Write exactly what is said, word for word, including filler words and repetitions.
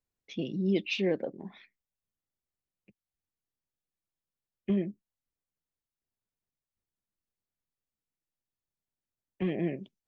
挺益智的呢。嗯嗯嗯。